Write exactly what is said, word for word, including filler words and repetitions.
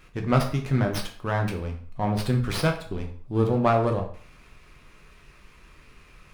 It must be commenced gradually, almost imperceptibly, little by little.